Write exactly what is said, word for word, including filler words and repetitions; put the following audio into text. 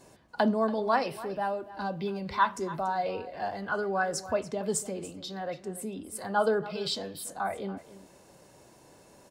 a normal life without uh, being impacted by uh, an otherwise quite devastating genetic disease. And other patients are in